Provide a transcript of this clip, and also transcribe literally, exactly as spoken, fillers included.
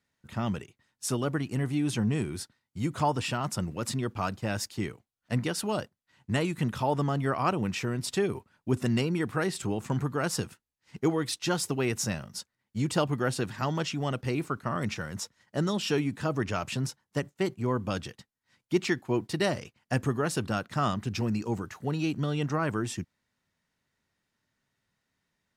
Comedy, celebrity interviews, or news, you call the shots on what's in your podcast queue. And guess what? Now you can call them on your auto insurance too, with the Name Your Price tool from Progressive. It works just the way it sounds. You tell Progressive how much you want to pay for car insurance, and they'll show you coverage options that fit your budget. Get your quote today at Progressive dot com to join the over twenty-eight million drivers who